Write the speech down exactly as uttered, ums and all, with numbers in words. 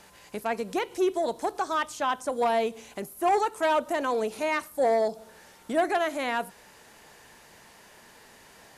If I could get people to put the hot shots away and fill the crowd pen only half full, you're going to have